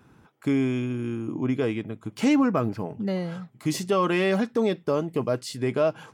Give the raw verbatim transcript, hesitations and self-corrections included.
그 우리가 얘기했던 그 케이블 방송 네. 그 시절에 활동했던 그 마치 내가